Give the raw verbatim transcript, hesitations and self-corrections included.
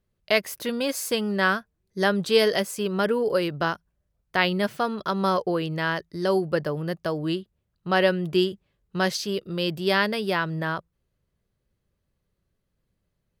ꯑꯦꯛꯁꯇ꯭ꯔꯤꯃꯤꯁꯠꯁꯤꯡꯅ ꯂꯝꯖꯦꯜ ꯑꯁꯤ ꯃꯔꯨꯑꯣꯏꯕ ꯇꯥꯏꯅꯐꯝ ꯑꯃ ꯑꯣꯏꯅ ꯂꯧꯕꯗꯧꯅ ꯇꯧꯏ, ꯃꯔꯝꯗꯤ ꯃꯁꯤ ꯃꯤꯗꯤꯌꯥꯅ ꯌꯥꯝꯅ